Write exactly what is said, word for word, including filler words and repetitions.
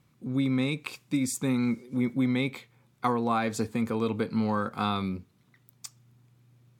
we make these things, we, we make our lives, I think, a little bit more um,